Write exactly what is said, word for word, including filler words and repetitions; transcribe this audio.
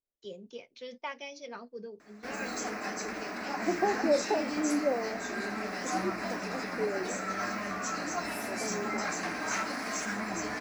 点点，就是大概是老虎的五分之二左右。我感觉太低了。